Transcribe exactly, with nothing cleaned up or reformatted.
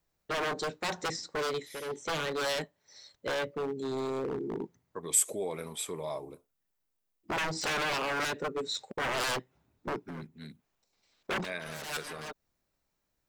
la maggior parte scuole differenziali, eh, eh, quindi Proprio scuole, non solo aule. non sono aule, proprio scuole. Mm, mm. Mm, mm. Eh, esatto.